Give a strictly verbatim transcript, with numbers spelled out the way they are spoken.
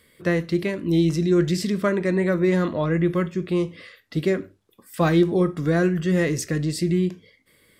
है, ठीक है, ये इजीली। और जीसी रिफंड करने का वे हम ऑलरेडी पढ़ चुके हैं, ठीक है। फाइव और ट्वेल्व जो है इसका जीसीडी